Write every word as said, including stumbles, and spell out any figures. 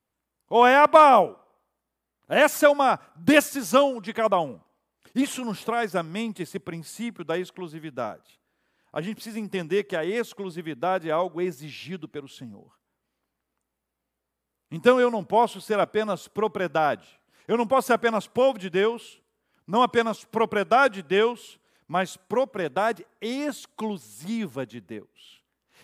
ou é a Baal? Essa é uma decisão de cada um. Isso nos traz à mente esse princípio da exclusividade. A gente precisa entender que a exclusividade é algo exigido pelo Senhor. Então eu não posso ser apenas propriedade. Eu não posso ser apenas povo de Deus, não apenas propriedade de Deus, mas propriedade exclusiva de Deus.